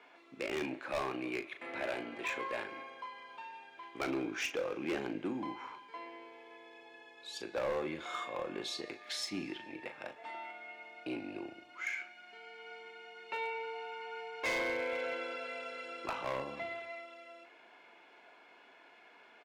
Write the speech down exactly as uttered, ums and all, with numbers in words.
به امکان یک پرنده شدن و نوشداروی اندوه صدای خالص اکسیر می‌دهد این نوش. و حال